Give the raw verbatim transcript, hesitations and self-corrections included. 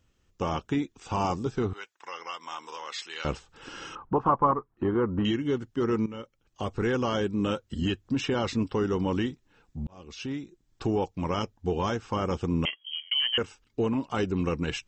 Daki fazla söhbet programmamyza başlaýar. Bu sapar eger bir gezip görünne aprel aýynda yetmiş ýaşyny toýlamaly Bagşy Tuwak Murat Bugay farasynda onun aydımlaryny eşitdik.